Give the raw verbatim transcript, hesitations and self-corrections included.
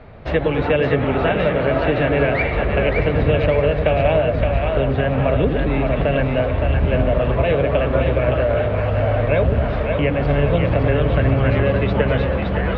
policial és important, la presència genera aquestes sensacions de seguretat que a vegades doncs, hem perdut i per tant l'hem de, de recuperar. Jo crec que l'hem recuperat arreu i a més a més doncs, també doncs, tenim una sèrie de sistemes